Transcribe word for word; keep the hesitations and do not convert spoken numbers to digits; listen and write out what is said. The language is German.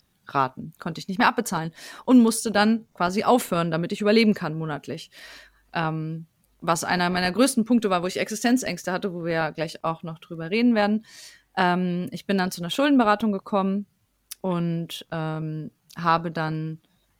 Raten. Konnte ich nicht mehr abbezahlen und musste dann quasi aufhören, damit ich überleben kann monatlich. Ähm, was einer meiner größten Punkte war, wo ich Existenzängste hatte, wo wir ja gleich auch noch drüber reden werden. Ähm, ich bin dann zu einer Schuldenberatung gekommen und ähm, habe dann